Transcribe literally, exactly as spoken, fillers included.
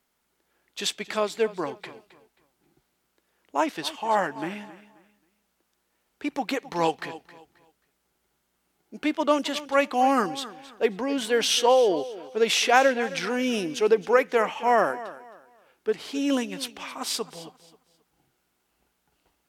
just because they're broken. Life is hard, man. People get broken. And people don't just break arms. They bruise their soul, or they shatter their dreams, or they break their heart. But healing is possible.